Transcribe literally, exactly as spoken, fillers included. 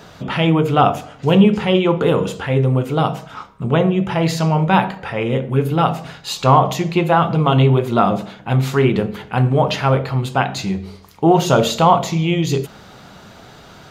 Pay with love. When you pay your bills, pay them with love. When you pay someone back, pay it with love. Start to give out the money with love and freedom and watch how it comes back to you. Also, start to use it